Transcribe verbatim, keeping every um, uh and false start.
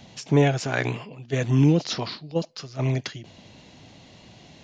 ist Meeresalgen und werden nur zur Schur zusammengetrieben.